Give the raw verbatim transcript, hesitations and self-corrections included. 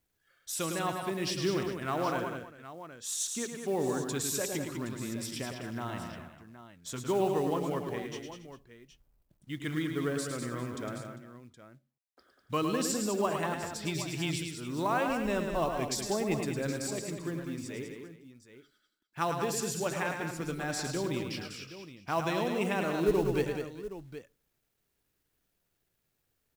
So now finish doing, and I want to skip forward to Second Corinthians chapter nine. So go over one more page. You can read the rest on your own time. But listen to what happens. He's, he's lining them up, explaining to them in Second Corinthians eight how this is what happened for the Macedonian church. How they only had a little bit.